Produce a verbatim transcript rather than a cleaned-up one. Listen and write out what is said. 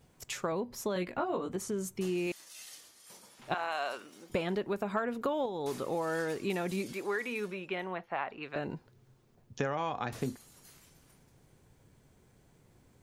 tropes like, oh, this is the uh, bandit with a heart of gold, or, you know, do you, do, where do you begin with that even? There are, I think,